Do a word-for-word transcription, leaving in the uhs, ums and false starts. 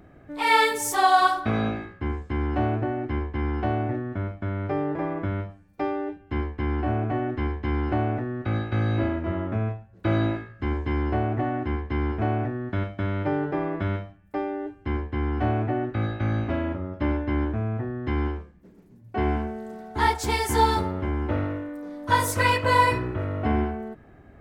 and saw. A chisel, a scraper,